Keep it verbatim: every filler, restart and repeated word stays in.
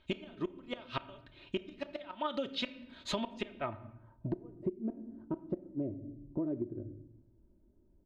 ᱤᱧᱟᱹᱜ ᱨᱩᱢ ᱨᱮᱭᱟᱜ ᱦᱟᱞᱚᱛ ᱤᱫᱤ ᱠᱟᱛᱮ ᱟᱢᱟᱜ ᱫᱚ ᱪᱮᱫ ᱥᱚᱢᱚᱥᱥᱟ ᱛᱟᱢ? ᱫᱩᱣᱟᱹᱨ ᱡᱷᱤᱡ ᱢᱮ ᱟᱨ ᱪᱟᱞᱟᱜ ᱢᱮ ᱠᱚᱲᱟ ᱜᱤᱫᱽᱨᱟᱹ।